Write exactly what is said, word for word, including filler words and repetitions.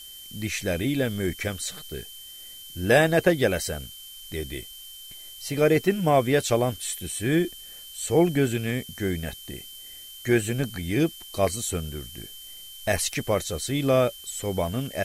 dişləri ilə möhkəm sıxdı. Lənətə gələsən, dedi. Siqaretin maviyə çalan tüstüsü sol gözünü göynətdi. Gözünü qıyıb qazı söndürdü. Əski parçası ilə sobanın